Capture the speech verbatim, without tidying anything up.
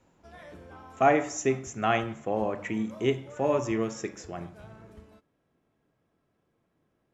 five six nine four three eight four zero six one